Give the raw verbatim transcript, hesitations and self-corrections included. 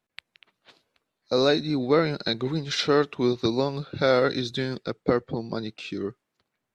A lady wearing a green shirt with long hair is doing a purple manicure.